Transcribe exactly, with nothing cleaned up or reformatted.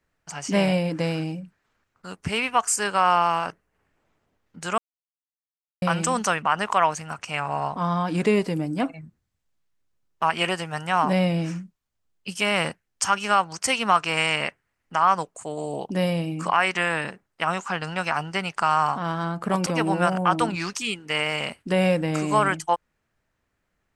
사실. 네, 네, 그 베이비박스가 늘어 안 좋은 네. 점이 많을 거라고 생각해요. 아, 예를 들면요? 네. 아, 예를 들면요. 네, 이게 자기가 무책임하게 낳아놓고 그 네. 아이를 양육할 능력이 안 되니까 아, 그런 어떻게 보면 경우. 아동 유기인데 네, 그거를 네. 더